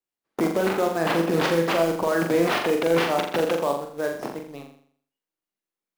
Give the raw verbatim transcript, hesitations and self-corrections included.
People from Massachusetts are called Wave Staters after the Commonwealth's nickname.